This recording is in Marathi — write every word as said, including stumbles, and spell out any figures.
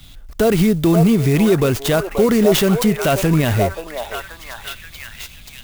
तर ही दोन्ही व्हेरिएबल्सच्या कोरिलेशनची चाचणी आहे.